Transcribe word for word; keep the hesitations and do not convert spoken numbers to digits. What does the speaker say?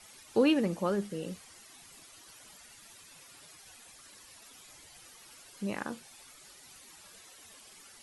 or even in quality. Yeah.